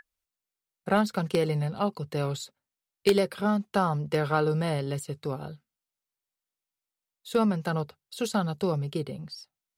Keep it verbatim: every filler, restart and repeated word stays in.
Ranskankielinen alkuteos Il est grand temps de rallumer les étoiles. Suomentanut Susanna Tuomi Giddings.